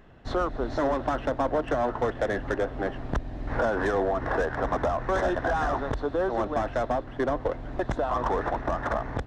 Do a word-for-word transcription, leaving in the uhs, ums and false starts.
Surface. So one Foxtrot Pop, what's your on-course settings for destination? Uh, zero one six, I'm about. For eight thousand, so there's one Foxtrot Pop, proceed on course. six thousand. On course, one Foxtrot.